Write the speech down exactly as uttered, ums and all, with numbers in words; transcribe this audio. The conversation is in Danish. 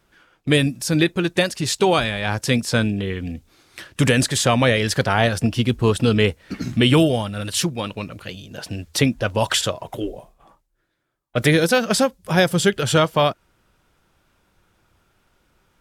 Men sådan lidt på lidt dansk historie, jeg har tænkt sådan, øh, du danske sommer, jeg elsker dig, og sådan kigget på sådan noget med, med jorden og naturen rundt omkring en, og sådan ting, der vokser og gror. Og, det, og, så, og så har jeg forsøgt at sørge for,